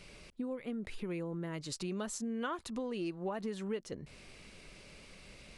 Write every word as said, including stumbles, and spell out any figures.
Your Imperial Majesty must not believe what is written.